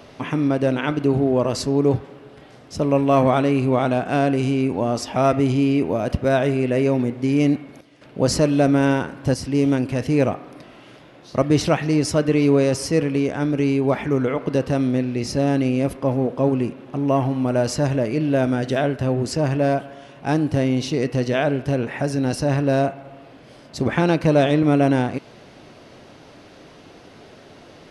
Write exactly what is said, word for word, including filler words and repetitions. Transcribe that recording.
محمدًا عبده ورسوله صلى الله عليه وعلى آله وأصحابه وأتباعه إلى يوم الدين وسلم تسليماً كثيراً. رب اشرح لي صدري ويسر لي أمري واحلل عقدة من لساني يفقه قولي. اللهم لا سهل إلا ما جعلته سهلا، أنت إن شئت جعلت الحزن سهلا. سبحانك لا علم لنا